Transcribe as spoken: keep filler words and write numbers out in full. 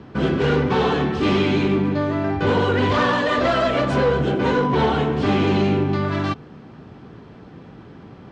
The newborn King. Glory, hallelujah to the newborn King.